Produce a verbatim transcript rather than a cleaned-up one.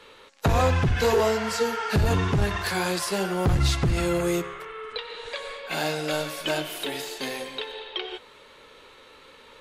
Fuck the ones who heard my cries and watched me weep. I love everything.